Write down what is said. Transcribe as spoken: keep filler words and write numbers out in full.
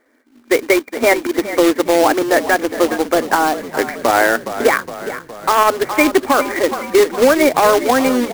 they, they can be disposable. I mean, not, not disposable, but uh, expire. Yeah. Um, the State Department is warning, are warning